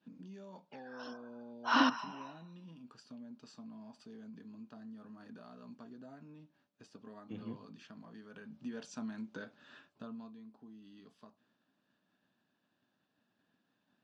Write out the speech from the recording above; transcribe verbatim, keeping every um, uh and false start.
Io ho ventinove anni, in questo momento sono, sto vivendo in montagna ormai da, da un paio d'anni e sto provando, Mhm. diciamo, a vivere diversamente dal modo in cui ho fatto